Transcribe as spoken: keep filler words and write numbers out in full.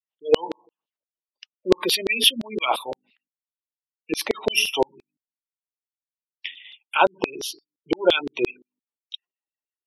Pero lo que se me hizo muy bajo es que justo antes, durante